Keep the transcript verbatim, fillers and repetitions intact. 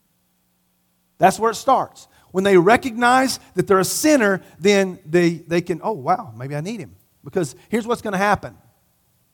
That's where it starts. When they recognize that they're a sinner, then they, they can, oh, wow, maybe I need Him. Because here's what's going to happen.